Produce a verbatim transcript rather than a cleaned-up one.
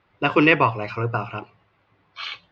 แล้วคุณได้บอกอะไรเขาหรือเปล่าครับ